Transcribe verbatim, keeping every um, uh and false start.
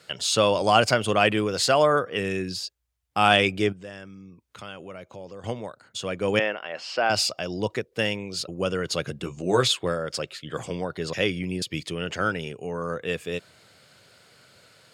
And so a lot of times what I do with a seller is I give them kind of what I call their homework. So I go in, I assess, I look at things, whether it's like a divorce where it's like your homework is, hey, you need to speak to an attorney, or if it